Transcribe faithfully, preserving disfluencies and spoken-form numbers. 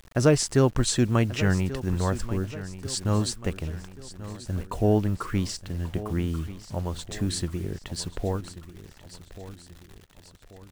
As I still pursued my journey to the northward, the snows thickened, and the cold increased in a degree almost too severe to support.